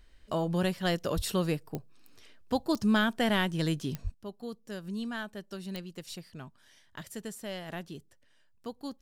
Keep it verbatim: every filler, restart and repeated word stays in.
o oborech, ale je to o člověku. Pokud máte rádi lidi, pokud vnímáte to, že nevíte všechno a chcete se radit, pokud